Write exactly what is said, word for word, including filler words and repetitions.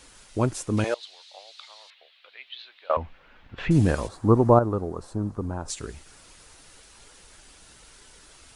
Once the males were all-powerful, but ages ago, the females, little by little, assumed the mastery.